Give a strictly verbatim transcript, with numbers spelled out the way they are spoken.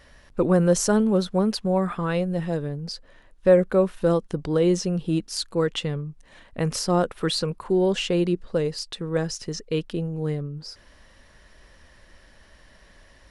But when the sun was once more high in the heavens, Ferko felt the blazing heat scorch him, and sought for some cool, shady place to rest his aching limbs.